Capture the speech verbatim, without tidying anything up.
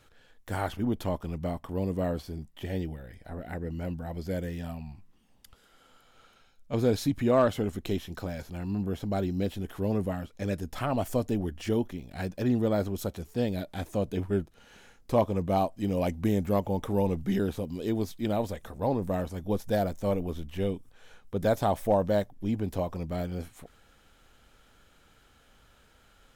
gosh, we were talking about coronavirus in January. I, I remember I was at a, um, I was at a C P R certification class, and I remember somebody mentioned the coronavirus. And at the time, I thought they were joking. I, I didn't realize it was such a thing. I, I thought they were talking about, you know, like being drunk on Corona beer or something. It was, you know, I was like, coronavirus, like, what's that? I thought it was a joke. But that's how far back we've been talking about it.